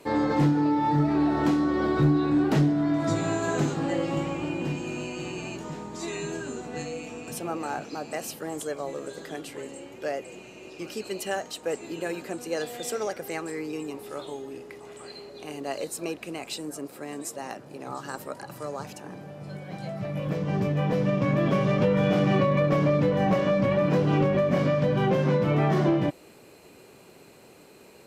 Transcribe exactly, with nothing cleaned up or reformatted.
Some of my, my best friends live all over the country, but you keep in touch, but you know you come together for sort of like a family reunion for a whole week. And uh, it's made connections and friends that, you know, I'll have for, for a lifetime.